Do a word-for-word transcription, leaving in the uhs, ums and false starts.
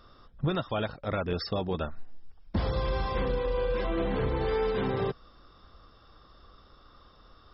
Ви на хвалях Радіо Свобода.